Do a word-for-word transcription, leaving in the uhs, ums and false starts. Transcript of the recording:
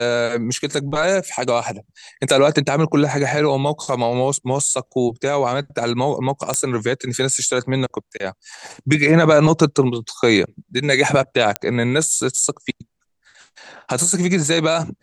آه، مشكلتك بقى في حاجه واحده. انت دلوقتي انت عامل كل حاجه حلوه، وموقع مو- موثق وبتاع، وعملت على المو- الموقع اصلا ريفيوهات ان في ناس اشترت منك وبتاع. بيجي هنا بقى نقطه المنطقيه دي، النجاح بقى بتاعك ان الناس تثق فيك. هتثق فيك ازاي بقى؟